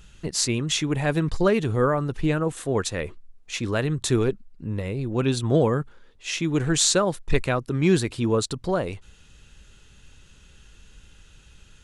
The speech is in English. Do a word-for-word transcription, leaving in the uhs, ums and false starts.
It seemed she would have him play to her on the pianoforte. She led him to it, nay, what is more, she would herself pick out the music he was to play.